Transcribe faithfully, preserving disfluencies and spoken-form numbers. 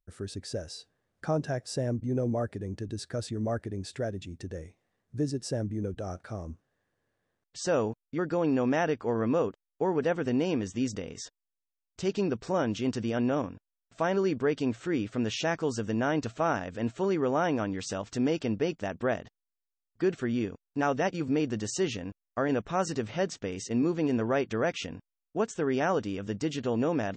For success. Contact Sambuno Marketing to discuss your marketing strategy today. Visit sambuno dot com. So, you're going nomadic or remote, or whatever the name is these days. Taking the plunge into the unknown. Finally breaking free from the shackles of the nine to five and fully relying on yourself to make and bake that bread. Good for you. Now that you've made the decision, are in a positive headspace and moving in the right direction, what's the reality of the digital nomad